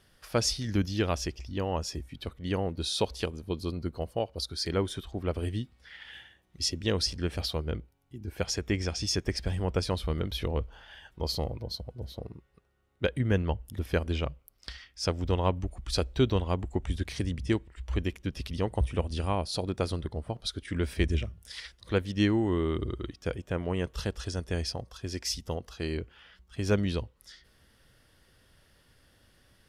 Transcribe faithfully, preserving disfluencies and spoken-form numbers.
facile de dire à ses clients, à ses futurs clients, de sortir de votre zone de confort parce que c'est là où se trouve la vraie vie. Mais c'est bien aussi de le faire soi-même et de faire cet exercice, cette expérimentation soi-même sur, dans son, dans son, dans son, bah, humainement, de le faire déjà. Ça vous donnera beaucoup plus, ça te donnera beaucoup plus de crédibilité auprès de tes clients quand tu leur diras sors de ta zone de confort parce que tu le fais déjà. Donc la vidéo euh, est, est un moyen très très intéressant, très excitant, très, très amusant.